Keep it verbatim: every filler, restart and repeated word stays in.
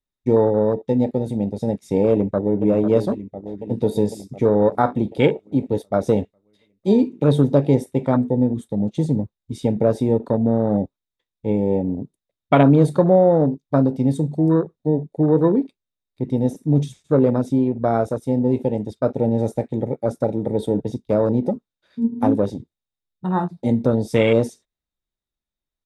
yo tenía conocimientos en Excel, en Power B I y eso, entonces yo apliqué y pues pasé. Y resulta que este campo me gustó muchísimo y siempre ha sido como, em, para mí es como cuando tienes un cubo, cu- cubo Rubik, que tienes muchos problemas y vas haciendo diferentes patrones hasta que lo, hasta lo resuelves y queda bonito, Ujú. algo así. Ajá. Entonces,